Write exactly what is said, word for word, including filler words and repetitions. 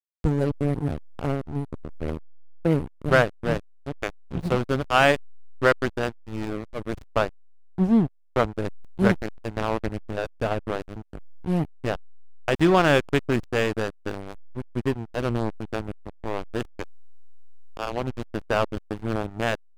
belaboring that uh, thing. Right, right. Okay. Mm-hmm. So then I represent you a respite mm-hmm. from this yeah. record, and now we're going to dive right into it. Yeah. Yeah. I do want to quickly say that uh, we, we didn't, I don't know if we've done this before on this show. I wanted to establish that you and I met